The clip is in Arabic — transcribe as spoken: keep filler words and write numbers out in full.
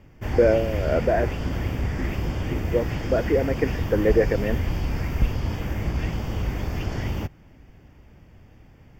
بقى بقى في بالظبط بقى في اماكن في الثلاجة كمان.